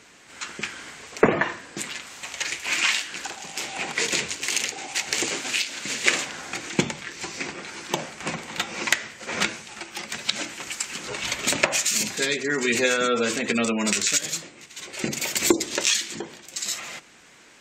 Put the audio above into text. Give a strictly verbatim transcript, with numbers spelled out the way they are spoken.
Okay, here we have, I think, another one of the same.